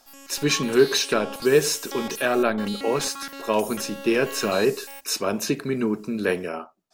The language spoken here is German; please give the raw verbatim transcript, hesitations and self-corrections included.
Zwischen Höchstadt West und Erlangen Ost brauchen Sie derzeit zwanzig Minuten länger.